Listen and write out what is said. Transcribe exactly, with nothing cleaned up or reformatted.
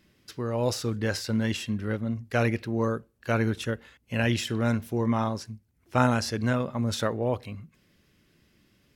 We're also destination driven. Got to get to work, got to go to church. And I used to run four miles. And finally I said, no, I'm going to start walking.